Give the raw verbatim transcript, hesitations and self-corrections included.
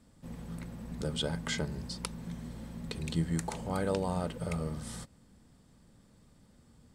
those actions can give you quite a lot of